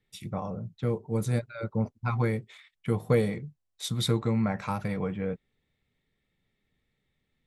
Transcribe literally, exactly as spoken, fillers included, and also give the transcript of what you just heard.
提高的。就我之前的公司，他会就会时不时会给我们买咖啡，我觉得